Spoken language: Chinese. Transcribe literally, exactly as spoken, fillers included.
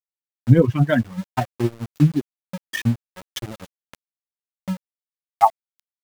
没有上战场的太多经济生活是为了